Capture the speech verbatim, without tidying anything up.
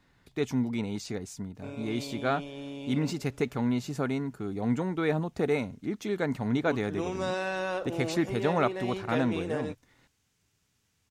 대 중국인 A씨가 있습니다. 이 A씨가 임시 재택 격리 시설인 그 영종도의 한 호텔에 일주일간 격리가 돼야 되거든요. 근데 객실 배정을 앞두고 달아난 거예요.